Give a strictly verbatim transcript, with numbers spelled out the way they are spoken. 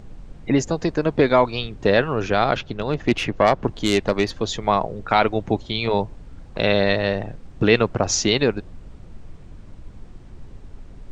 Eles estão tentando pegar alguém interno já, acho que não efetivar, porque talvez fosse uma, um cargo um pouquinho é, pleno para sênior.